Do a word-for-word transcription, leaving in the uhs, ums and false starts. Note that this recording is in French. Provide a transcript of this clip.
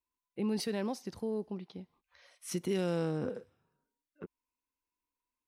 émotionnellement, c'était trop compliqué. C'était... Euh...